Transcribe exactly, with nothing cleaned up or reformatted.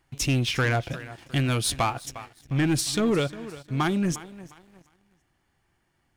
eighteen straight up in those spots. Minnesota minus